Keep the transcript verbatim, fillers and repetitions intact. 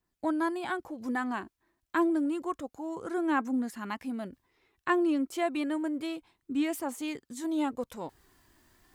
अन्नानै आंखौ बुनाङा। आं नोंनि गथ'खौ रोङा बुंनो सानाखैमोन। आंनि ओंथिया बेनोमोन दि बियो सासे जुनिया गथ'।